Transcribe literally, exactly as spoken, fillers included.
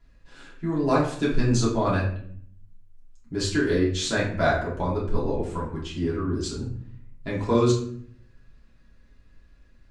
Your life depends upon it." Mister H sank back upon the pillow from which he had arisen, and closed